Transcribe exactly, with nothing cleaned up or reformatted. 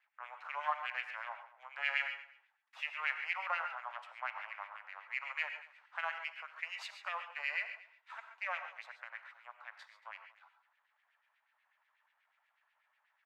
그러한 면에서요, 오늘 기도의 위로라는 단어가 정말 많이 나오는데요. 위로는 하나님이 그 근심 가운데에 함께하고 계셨다는 강력한 증거입니다.